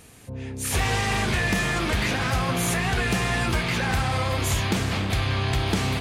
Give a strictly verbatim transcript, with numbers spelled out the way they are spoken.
Sand in the clouds, sand in the clouds.